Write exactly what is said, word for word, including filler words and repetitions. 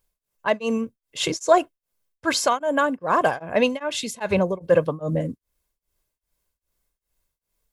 I mean, she's like persona non grata. I mean, now she's having a little bit of a moment.